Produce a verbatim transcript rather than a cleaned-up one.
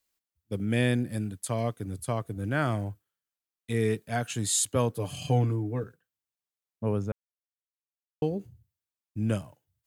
the men and the talk and the talk and the now, it actually spelt a whole new word. What was that? No.